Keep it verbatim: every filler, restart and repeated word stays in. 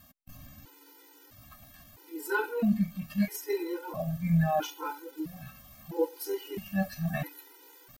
Die Sammlung gibt die Texte in ihrer Originalsprache wieder, hauptsächlich Latein.